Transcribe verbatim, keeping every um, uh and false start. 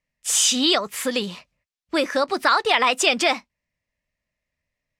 岂有此理！为何不早点来见朕？